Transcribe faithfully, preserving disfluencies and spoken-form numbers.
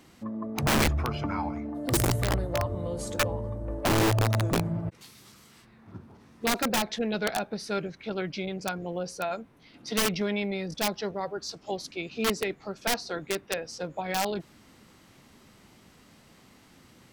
Personality. Who's the family want most of all? Welcome back to another episode of Killer Genes. I'm Melissa. Today joining me is Doctor Robert Sapolsky. He is a professor, get this, of biology